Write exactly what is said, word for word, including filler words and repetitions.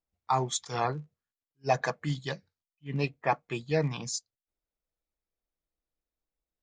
austral, la capilla tiene capellanes.